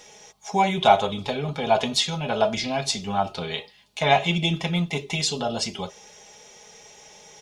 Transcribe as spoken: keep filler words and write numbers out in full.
Fu aiutato ad interrompere la tensione dall'avvicinarsi di un altro re, che era evidentemente teso dalla situazione.